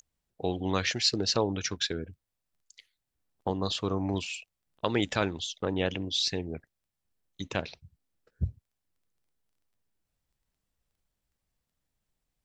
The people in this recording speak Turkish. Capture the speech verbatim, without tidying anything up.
Olgunlaşmışsa mesela onu da çok severim. Ondan sonra muz. Ama ithal muz. Ben yerli muzu sevmiyorum. İthal.